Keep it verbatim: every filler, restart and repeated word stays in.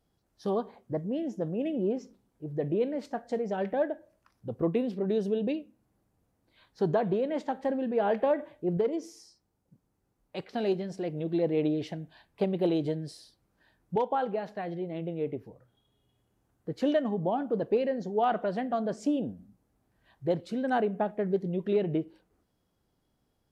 So that means the meaning is, if the D N A structure is altered, the proteins produced will be. So the D N A structure will be altered if there is external agents like nuclear radiation, chemical agents. Bhopal gas tragedy nineteen eighty-four. The children who born to the parents who are present on the scene, their children are impacted with nuclear